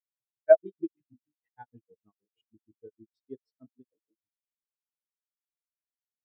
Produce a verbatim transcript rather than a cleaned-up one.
That we can happen with knowledge because it's, it's something that